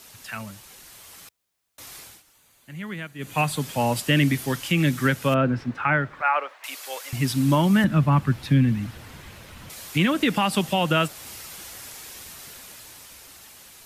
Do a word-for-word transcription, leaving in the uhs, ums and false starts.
talent. And here we have the Apostle Paul standing before King Agrippa and this entire crowd of people in his moment of opportunity. You know what the Apostle Paul does?